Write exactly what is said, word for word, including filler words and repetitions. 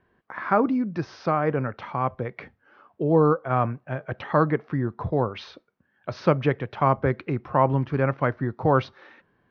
how do you decide on a topic or um, a, a target for your course, a subject, a topic, a problem to identify for your course?